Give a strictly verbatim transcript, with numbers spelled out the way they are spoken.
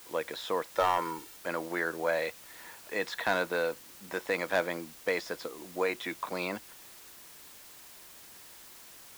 like a sore thumb in a weird way. It's kind of the the thing of having bass that's way too clean.